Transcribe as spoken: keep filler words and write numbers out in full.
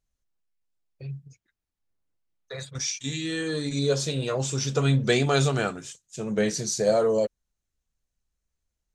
Tem sushi e assim, é um sushi também bem mais ou menos. Sendo bem sincero,